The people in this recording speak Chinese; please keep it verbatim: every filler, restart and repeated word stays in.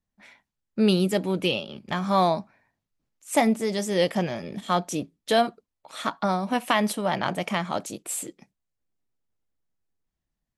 迷这部电影，然后甚至就是可能好几就好嗯、呃会翻出来，然后再看好几次。